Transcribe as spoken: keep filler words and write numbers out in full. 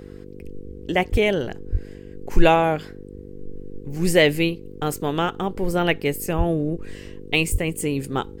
laquelle couleur vous avez en ce moment en posant la question ou instinctivement.